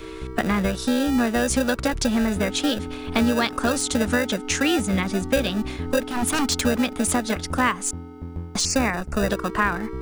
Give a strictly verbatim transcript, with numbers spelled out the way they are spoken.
But neither he nor those who looked up to him as their chief, and who went close to the verge of treason at his bidding, would consent to admit the subject class a share of political power.